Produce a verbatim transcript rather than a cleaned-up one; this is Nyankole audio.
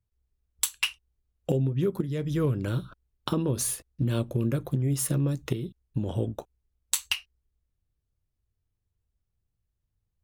Omu by'okurya byona Amos naakunda kunywisa amate muhogo.